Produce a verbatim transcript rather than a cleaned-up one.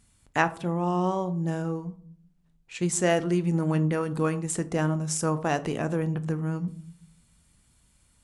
After all, no, she said, leaving the window and going to sit down on the sofa at the other end of the room.